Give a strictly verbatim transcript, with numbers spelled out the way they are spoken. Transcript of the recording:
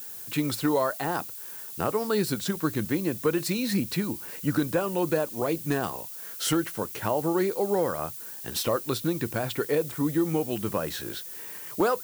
Through our app. Not only is it super convenient, but it's easy too. You can download that right now. Search for Calvary Aurora and start listening to Pastor Ed through your mobile devices. Well,